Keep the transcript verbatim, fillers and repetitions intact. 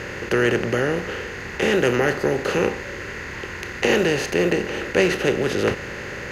threaded barrel, and the micro comp, and the extended base plate, which is a